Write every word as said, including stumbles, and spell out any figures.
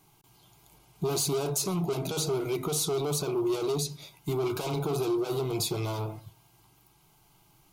La ciudad se encuentra sobre ricos suelos aluviales y volcánicos del valle mencionado.